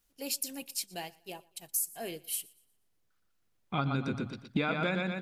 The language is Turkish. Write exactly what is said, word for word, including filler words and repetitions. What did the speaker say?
birleştirmek için belki yapacaksın. Öyle düşün. Anladım. Ya ben